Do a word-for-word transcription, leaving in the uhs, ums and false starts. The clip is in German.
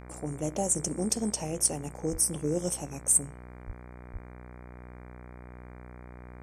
Kronblätter sind im unteren Teil zu einer kurzen Röhre verwachsen.